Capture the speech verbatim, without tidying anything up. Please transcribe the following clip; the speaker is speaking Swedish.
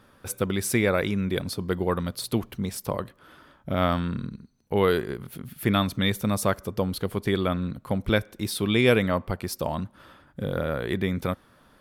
stabilisera Indien så begår de ett stort misstag. Um, och finansministern har sagt att de ska få till en komplett isolering av Pakistan uh, i det internationella.